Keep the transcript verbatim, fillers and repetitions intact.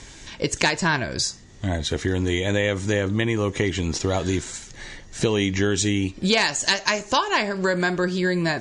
It's Gaetano's. All right, so if you're in the... And they have they have many locations throughout the... Philly, Jersey. Yes, I, I thought I remember hearing that